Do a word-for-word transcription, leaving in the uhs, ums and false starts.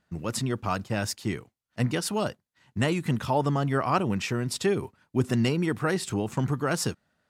what's in your podcast queue. And guess what? Now you can call them on your auto insurance too with the Name Your Price tool from Progressive.